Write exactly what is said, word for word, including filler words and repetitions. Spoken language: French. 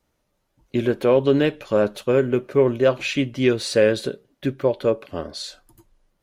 Il est ordonné prêtre le pour l'archidiocèse de Port-au-Prince.